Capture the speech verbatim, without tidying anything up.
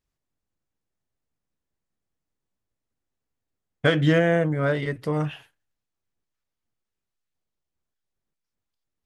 Très bien, Muraille, et toi?